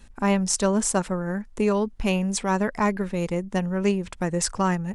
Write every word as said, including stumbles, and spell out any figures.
I am still a sufferer, the old pains rather aggravated than relieved by this climate.